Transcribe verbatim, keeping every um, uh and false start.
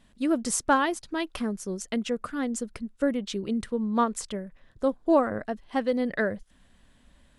You have despised my counsels, and your crimes have converted you into a monster, the horror of heaven and earth.